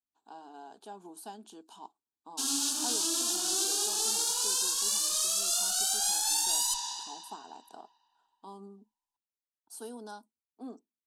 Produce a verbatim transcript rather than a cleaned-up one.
呃叫乳酸直跑，嗯，它有不同的节奏、不同的速度、不同的心率，它是不同的跑法来的，嗯，所以呢，嗯，